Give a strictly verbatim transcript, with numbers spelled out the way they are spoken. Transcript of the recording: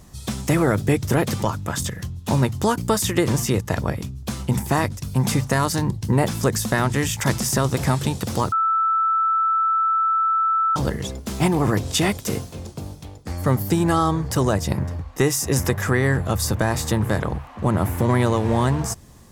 They were a big threat to Blockbuster, only Blockbuster didn't see it that way. In fact, in two thousand, Netflix founders tried to sell the company to Blockbuster and were rejected. From phenom to legend, this is the career of Sebastian Vettel, one of Formula One's